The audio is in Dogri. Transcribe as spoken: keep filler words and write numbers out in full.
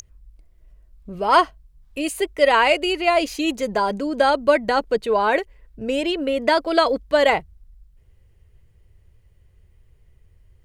वाह्! इस कराए दी रिहायशी जैदादु दा बड्डा पचोआड़ मेरी मेदा कोला उप्पर ऐ।